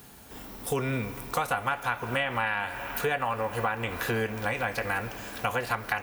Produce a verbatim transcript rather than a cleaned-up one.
คุณก็สามารถพาคุณแม่มาเพื่อนอนโรงพยาบาลหนึ่งคืนหลังจากนั้นเราก็จะทำการ